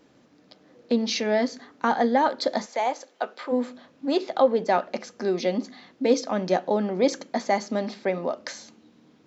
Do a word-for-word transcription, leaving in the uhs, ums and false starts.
Insurers are allowed to assess, approve with or without exclusions based on their own risk assessment frameworks.